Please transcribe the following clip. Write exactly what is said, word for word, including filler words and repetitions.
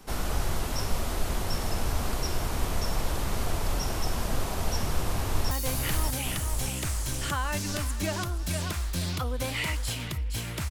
How they, how they, how it was go, oh they hurt you,